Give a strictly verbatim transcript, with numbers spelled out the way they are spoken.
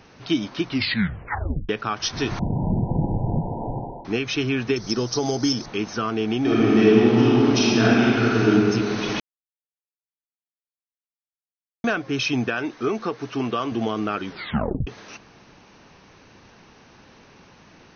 iki kişiye kaçtı. Nevşehir'de bir otomobil eczanenin önünde olduğu kişiler yakalandı. Hemen peşinden ön kaputundan dumanlar yükseldi.